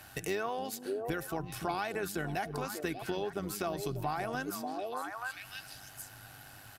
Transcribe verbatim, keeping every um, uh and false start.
ills, therefore pride is their necklace. They clothe themselves with violence.